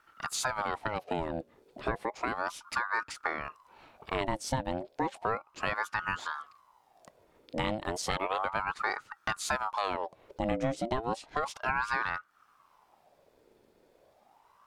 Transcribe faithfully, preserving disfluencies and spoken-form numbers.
At seven oh five p.m., Hartford travels to Roxbury, and at seven, Bridgeport travels to Hershey. Then, on Saturday, November twelfth, at seven p.m., the New Jersey Devils host Arizona.